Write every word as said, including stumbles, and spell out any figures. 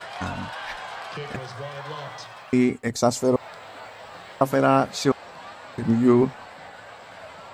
εξάσφαιρο έφερα σε